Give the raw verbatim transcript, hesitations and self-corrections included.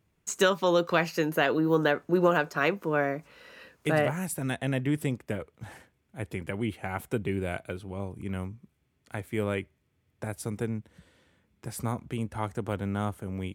still full of questions that we will never, we won't have time for. But... It's vast, and I, and I do think that, I think that we have to do that as well. You know, I feel like that's something that's not being talked about enough, and we,